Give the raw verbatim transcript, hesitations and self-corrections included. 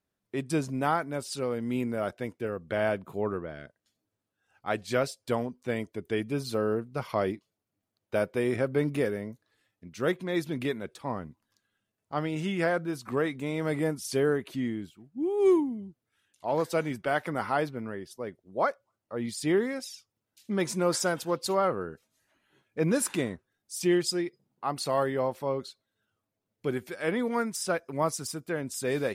it does not necessarily mean that I think they're a bad quarterback. I just don't think that they deserve the hype that they have been getting. And Drake May's been getting a ton. I mean, he had this great game against Syracuse. Woo! All of a sudden, he's back in the Heisman race. Like, what? Are you serious? It makes no sense whatsoever. In this game, seriously, I'm sorry, y'all folks, but if anyone wants to sit there and say that